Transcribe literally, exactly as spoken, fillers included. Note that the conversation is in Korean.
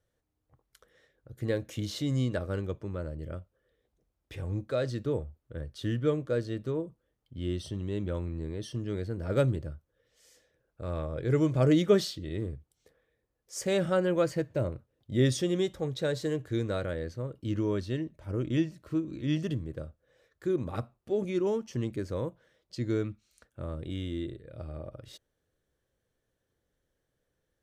그냥 귀신이 나가는 것뿐만 아니라 병까지도, 질병까지도 예수님의 명령에 순종해서 나갑니다. 아, 여러분, 바로 이것이 새 하늘과 새 땅, 예수님이 통치하시는 그 나라에서 이루어질 바로 일, 그 일들입니다. 그 맛보기로 주님께서 지금 어, 이 어,